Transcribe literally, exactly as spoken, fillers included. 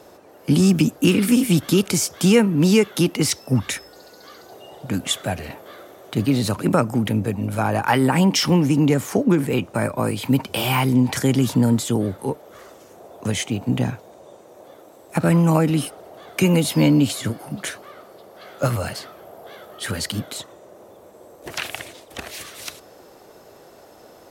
Liebe Ilvi, wie geht es dir? Mir geht es gut. Glücksbattel. Dir geht es auch immer gut in Büttenwale. Allein schon wegen der Vogelwelt bei euch. Mit Erlen, Trillichen und so. Oh, was steht denn da? Aber neulich ging es mir nicht so gut. Oh, was? So was gibt's?